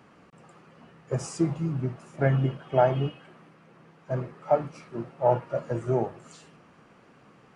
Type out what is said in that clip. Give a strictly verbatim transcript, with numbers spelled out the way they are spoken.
A city with friendly climate and culture of the Azores.